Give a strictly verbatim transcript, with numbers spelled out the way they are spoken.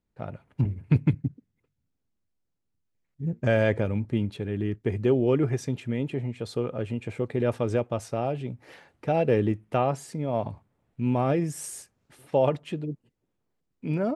Cara. É, cara, um pincher. Ele perdeu o olho recentemente, a gente achou, a gente achou que ele ia fazer a passagem. Cara, ele tá assim, ó, mais forte do. Não,